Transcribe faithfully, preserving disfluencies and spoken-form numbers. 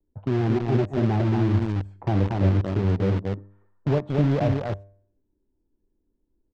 and, and it's a naive kind of thing. What you as